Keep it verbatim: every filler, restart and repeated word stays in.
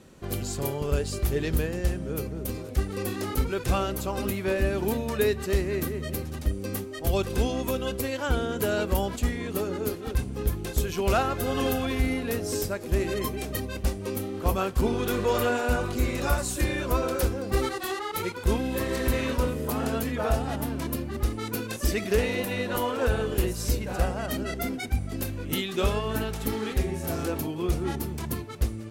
Ils sont restés les mêmes, le printemps, l'hiver ou l'été. On retrouve nos terrains d'aventure, ce jour-là pour nous il est sacré, comme un coup de bonheur qui rassure. Écoutez les refrains du bal, s'égrener dans leur récital, ils donnent à tous les amoureux